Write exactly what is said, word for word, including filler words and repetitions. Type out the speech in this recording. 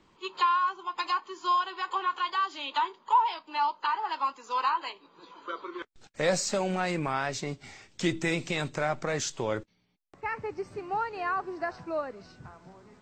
de casa, vai pegar a tesoura e vai correr atrás da gente. A gente correu, que não é otário, vai levar uma tesoura além. Essa é uma imagem que tem que entrar para a história. Carta de Simone Alves das Flores.